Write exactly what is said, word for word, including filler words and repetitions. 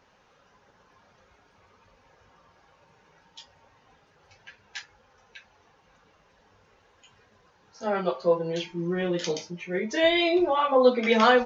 Sorry, I'm not talking, I'm just really concentrating. Why am I looking behind?